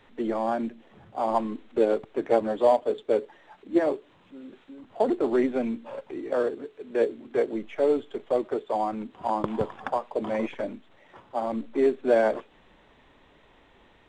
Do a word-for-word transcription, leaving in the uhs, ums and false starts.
beyond um, the, the governor's office. But, you know, part of the reason or that, that we chose to focus on, on the proclamations um, is that